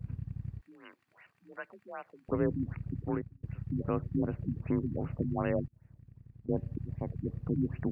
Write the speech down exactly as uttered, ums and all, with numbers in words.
Taky já jsem prověřil kvůli dalším restrikcím v Austrálii, je fakt je to